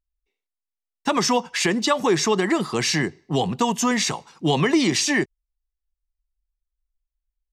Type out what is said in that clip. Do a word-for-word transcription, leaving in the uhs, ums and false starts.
他们说神将会说的任何事，我们都遵守，我们立誓